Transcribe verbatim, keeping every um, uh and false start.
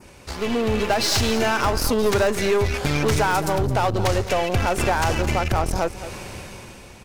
Do mundo, da China ao sul do Brasil, usavam o tal do moletom rasgado com a calça rasgada.